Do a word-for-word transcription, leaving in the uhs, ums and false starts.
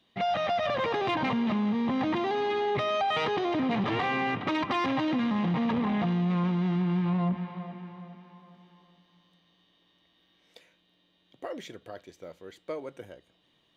Probably should have practiced that first, but what the heck.